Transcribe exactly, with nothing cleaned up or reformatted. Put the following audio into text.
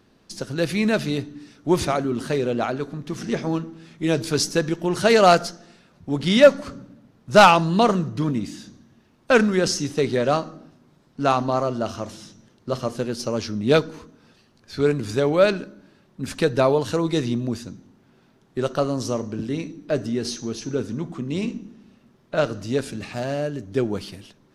استخلف في نفيه وافعلوا الخير لعلكم تفلحون إن فاستبقوا الخيرات وقياك ذا عمر الدونيث أرنو يستي ثقرا لا عمارا لا خرث لا خرث غير سراجون ياكو ثورا نفذوال نفكا الدعوة الخير وقاذ يموثن إلا قد نزر باللي أدي يسوى سولا ذنوكني أغديا في الحال الدواكال